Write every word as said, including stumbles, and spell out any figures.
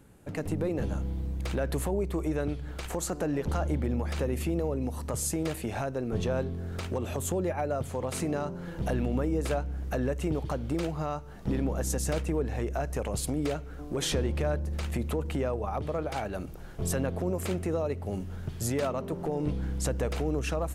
بيننا. لا تفوت إذن فرصة اللقاء بالمحترفين والمختصين في هذا المجال والحصول على فرصنا المميزة التي نقدمها للمؤسسات والهيئات الرسمية والشركات في تركيا وعبر العالم. سنكون في انتظاركم. زيارتكم ستكون شرف